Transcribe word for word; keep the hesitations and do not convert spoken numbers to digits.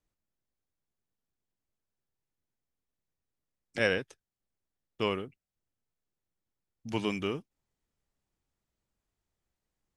Evet. Doğru. Bulundu.